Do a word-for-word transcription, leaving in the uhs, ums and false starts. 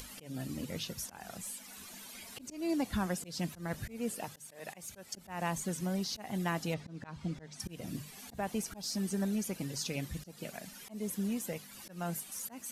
Gimlin Leadership Styles. Continuing the conversation from our previous episode, I spoke to badasses Melisha and Nadia from Gothenburg, Sweden, about these questions in the music industry in particular. And is music the most sex